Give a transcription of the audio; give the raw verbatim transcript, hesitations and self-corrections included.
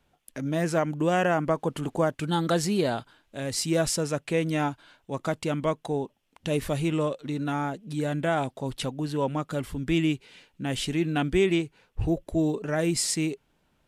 meza mduara ambako tulikuwa tunaangazia uh, siasa za Kenya wakati ambako taifa hilo linajiandaa kwa uchaguzi wa mwaka elfu mbili na ishirini na mbili, huku rais